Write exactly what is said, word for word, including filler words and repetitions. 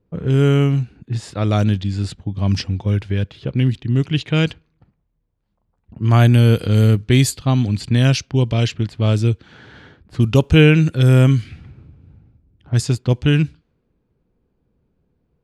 äh, ist alleine dieses Programm schon Gold wert. Ich habe nämlich die Möglichkeit, meine äh, Bassdrum und Snare-Spur beispielsweise zu doppeln. Ähm, heißt das doppeln?